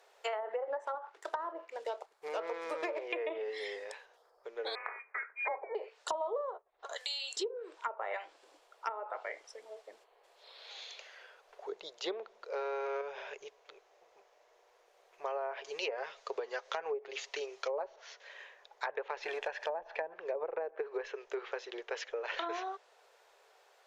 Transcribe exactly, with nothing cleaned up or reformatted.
ya biar nggak salah ketarik nanti otak hmm, otak gue. Iya iya iya bener. Nah, tapi kalau lo di gym apa yang alat apa yang sering ngelakuin? Gue di gym uh, itu malah ini ya kebanyakan weightlifting. Kelas ada fasilitas kelas kan nggak pernah tuh gue sentuh fasilitas kelas. Oh.